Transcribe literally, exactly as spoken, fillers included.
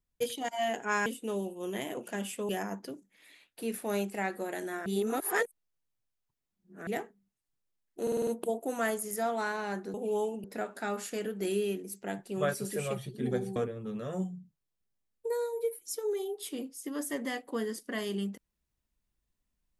Deixa a de novo, né? O cachorro e gato, que foi entrar agora na rima, família, um pouco mais isolado, ou trocar o cheiro deles para que um Mas sinta o você não cheiro acha que do ele vai ficar outro. orando, não? Dificilmente, se você der coisas para ele